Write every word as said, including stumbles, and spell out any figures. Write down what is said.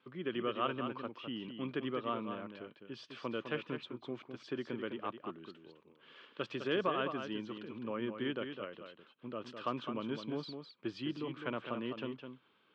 Die der liberalen Demokratien und der liberalen Märkte ist von der Technikzukunft des Silicon Valley abgelöst worden, das dieselbe alte Sehnsucht in neue Bilder kleidet und als Transhumanismus, Besiedlung ferner Planeten